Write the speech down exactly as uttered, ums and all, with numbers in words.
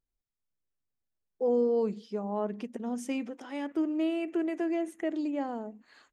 ओ यार, कितना सही बताया तूने तूने तो गैस कर लिया।